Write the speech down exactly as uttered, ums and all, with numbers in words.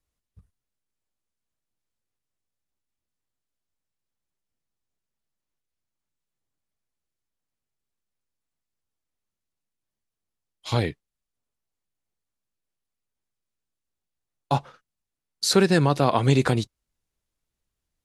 はい。あ、それでまたアメリカに。